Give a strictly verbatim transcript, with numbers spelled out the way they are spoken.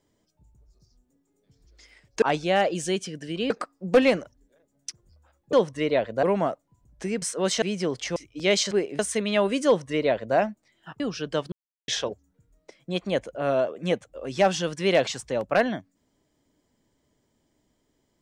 А я из этих дверей... Так, блин, был в дверях, да? Рома, ты вот сейчас видел, что... Я сейчас... Сейчас ты меня увидел в дверях, да? А ты уже давно вышел. Нет-нет, э, нет, я уже в дверях сейчас стоял, правильно?